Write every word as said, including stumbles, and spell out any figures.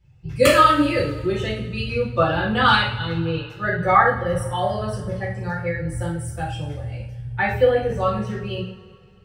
Good on you. Wish I could be you, but I'm not. I'm me. Regardless, all of us are protecting our hair in some special way. I feel like as long as you're being